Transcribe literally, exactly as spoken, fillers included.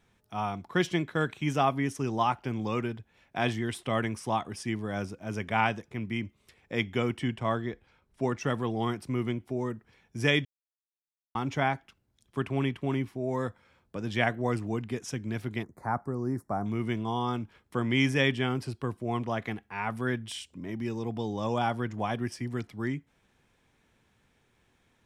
Um, Christian Kirk, he's obviously locked and loaded as your starting slot receiver, as as a guy that can be a go-to target for Trevor Lawrence moving forward. Zay contract for twenty twenty-four, but the Jaguars would get significant cap relief by moving on. For me, Zay Jones has performed like an average, maybe a little below average wide receiver three.